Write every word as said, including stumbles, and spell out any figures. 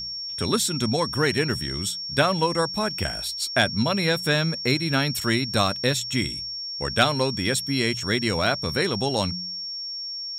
To listen to more great interviews, download our podcasts at money f m eight nine three dot s g or download the S B H radio app available on